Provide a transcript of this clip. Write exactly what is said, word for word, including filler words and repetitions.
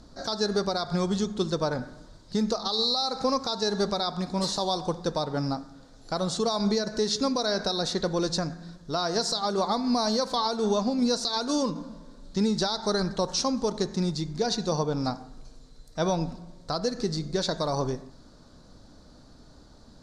কাজের ব্যাপারে আপনি অভিযোগ তুলতে পারেন, কিন্তু আল্লাহর কোনো কাজের ব্যাপারে আপনি কোনো সওয়াল করতে পারবেন না। কারণ সূরা আম্বিয়ার তেইশ নম্বর আয়াতে আল্লাহ সেটা বলেছেন, লা ইয়াসআলু আম্মা ইয়াফআলু ওয়া হুম ইয়াসআলুন, তিনি যা করেন তৎসম্পর্কে তিনি জিজ্ঞাসিত হবেন না এবং তাদেরকে জিজ্ঞাসা করা হবে।